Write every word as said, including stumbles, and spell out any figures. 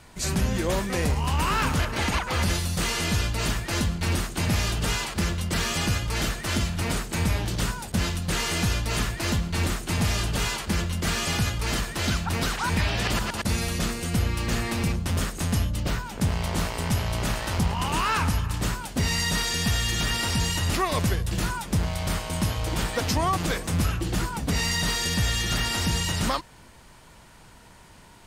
Hombre. Trumpet. The trumpet.